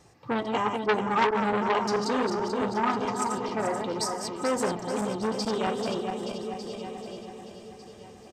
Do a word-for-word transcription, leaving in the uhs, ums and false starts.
But that will not know what to do as long as the characters present in the U T F eight.